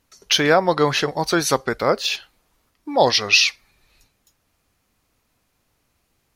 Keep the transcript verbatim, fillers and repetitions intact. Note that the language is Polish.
Czy ja mogę się o coś zapytać? Możesz.